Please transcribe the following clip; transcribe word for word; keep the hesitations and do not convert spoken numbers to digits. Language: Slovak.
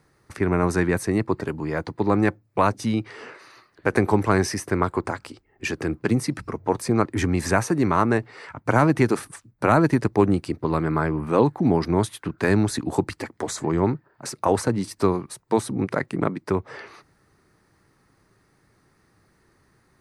firma naozaj viacej nepotrebuje. A to podľa mňa platí pre ten compliance systém ako taký. Že ten princíp proporcionality, že my v zásade máme, a práve tieto, práve tieto podniky podľa mňa majú veľkú možnosť tú tému si uchopiť tak po svojom a, a osadiť to spôsobom takým, aby to